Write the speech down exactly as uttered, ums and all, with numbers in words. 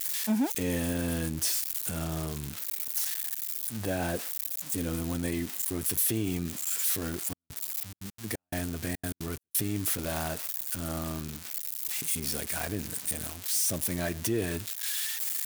Mm-hmm. And um, that, you know, when they wrote the theme for the guy in the band wrote the theme for that, um, he's like, I didn't, you know, something I did.